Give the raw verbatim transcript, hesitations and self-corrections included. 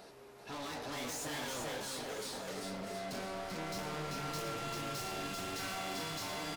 How I play sounds.